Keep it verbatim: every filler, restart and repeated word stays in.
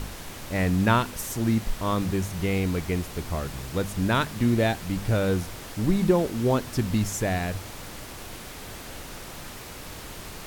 and not sleep on this game against the Cardinals. Let's not do that because we don't want to be sad.